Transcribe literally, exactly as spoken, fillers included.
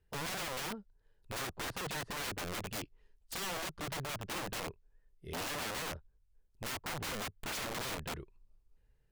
కుమారన్న నా కోసం చేసినంత వాటికి చాలా కృతజ్ఞతతో ఉంటాను. ఏమైనా నాకు ఎప్పుడు అంటారు.